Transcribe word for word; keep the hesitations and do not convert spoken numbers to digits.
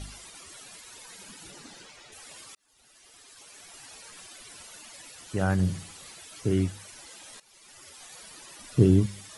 Yani keyif, keyif